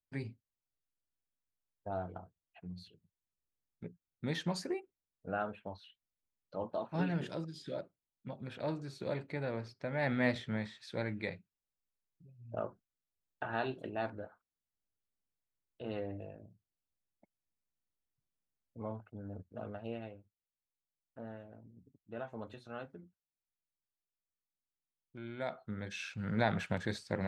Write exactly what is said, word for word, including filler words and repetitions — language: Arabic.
مصري؟ لا لا مش مصري. م- مش مصري؟ لا مش مصري. انت قلت اه انا مش افريقي. قصدي السؤال، م- مش قصدي السؤال كده، بس تمام ماشي ماشي، السؤال الجاي. طب هل اللاعب ده آه ممكن، لا ما هي هي آه بيلعب في مانشستر يونايتد؟ لا مش لا مش مانشستر